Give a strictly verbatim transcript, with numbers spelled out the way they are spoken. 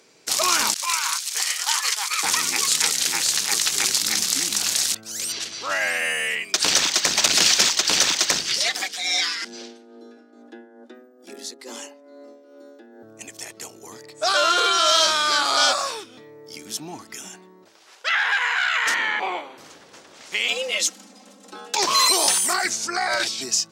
Use a gun. And if that don't work, ah! use more gun. Ah! Pain is... My flesh! This